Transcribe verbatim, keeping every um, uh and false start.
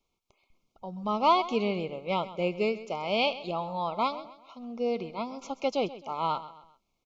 엄마가 길을 잃으면 네 글자에 영어랑 한글이랑 섞여져 있다.